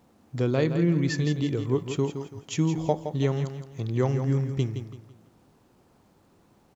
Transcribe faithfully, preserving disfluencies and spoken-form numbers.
The library recently did a roadshow on Chew Hock Leong and Leong Yoon Pin.